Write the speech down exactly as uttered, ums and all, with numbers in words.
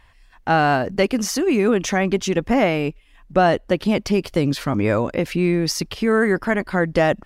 Uh, they can sue you and try and get you to pay, but they can't take things from you. If you secure your credit card debt